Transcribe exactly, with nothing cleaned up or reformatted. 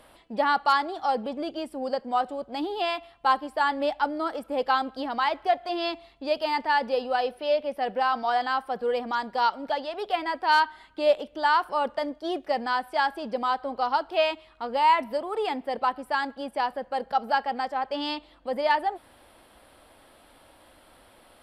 जहां पानी और बिजली की सहूलत मौजूद नहीं है, पाकिस्तान में अमन और इस्तेहकाम की हमायत करते हैं। ये कहना था जे यू आई फेयर के सरबराह मौलाना फजलुर रहमान का। उनका ये भी कहना था कि इख्तिलाफ और तनकीद करना सियासी जमातों का हक है। गैर ज़रूरी अंसर पाकिस्तान की सियासत पर कब्जा करना चाहते हैं। वज़ीर आज़म